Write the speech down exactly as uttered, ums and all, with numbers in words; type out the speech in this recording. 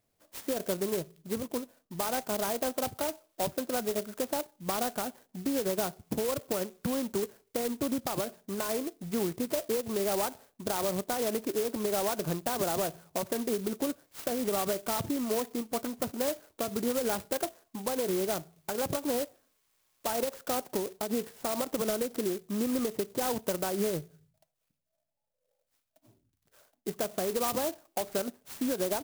Share कर देंगे। जी बिल्कुल, बारह का राइट आंसर आपका ऑप्शन चला देगा किसके साथ, बारह का डी हो जाएगा four point two into ten to the power nine joule. ठीक है, एक मेगावाट बराबर होता है, यानी कि एक मेगावाट घंटा बराबर। ऑप्शन डी बिल्कुल सही जवाब है। काफी मोस्ट इंपोर्टेंट प्रश्न है, तो आप वीडियो में लास्ट तक बने रहिएगा। अगला प्रश्न है, पायरेक्स कांच को अधिक सामर्थ्य बनाने के लिए निम्न में से क्या उत्तरदायी है। इसका सही जवाब है ऑप्शन सी हो जाएगा